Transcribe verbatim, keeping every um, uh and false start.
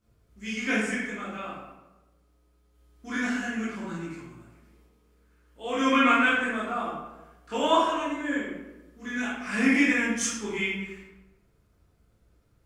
위기가 있을 때마다 우리는 하나님을 더 많이 경험하게 돼요. 어려움을 만날 때마다 더 하나님을 우리는 알게 되는 축복이